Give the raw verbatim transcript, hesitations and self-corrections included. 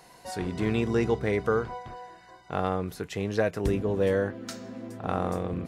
So you do need legal paper. Um, so change that to legal there. Um,